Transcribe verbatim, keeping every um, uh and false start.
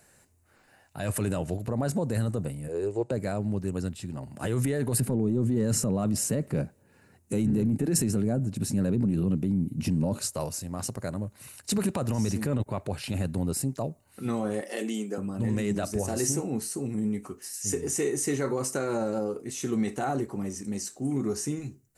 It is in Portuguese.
Aí eu falei, não, vou comprar mais moderna também. Eu vou pegar o modelo mais antigo, não. Aí eu vi, igual você falou, eu vi essa lave seca. E aí me interessei, tá ligado? Tipo assim, ela é bem bonitona, bem de inox e tal, assim, massa pra caramba. Tipo aquele padrão Sim. americano, com a portinha redonda assim e tal. Não, é, é linda, mano. No é meio linda. da Os porta assim. são, são únicos. Você já gosta estilo metálico, mais, mais escuro, assim?